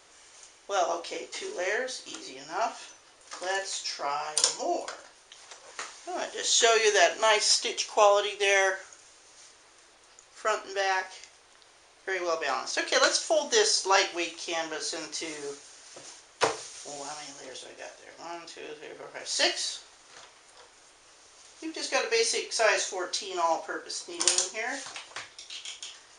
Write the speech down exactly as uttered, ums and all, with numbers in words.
Well, okay, two layers, easy enough. Let's try more. I want to just show you that nice stitch quality there, front and back, very well balanced. Okay, let's fold this lightweight canvas into, oh, how many layers do I got there? One, two, three, four, five, six. We've just got a basic size fourteen all-purpose needle in here.